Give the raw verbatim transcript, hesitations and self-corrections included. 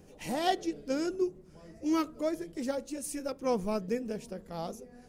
reeditando uma coisa que já tinha sido aprovada dentro desta casa,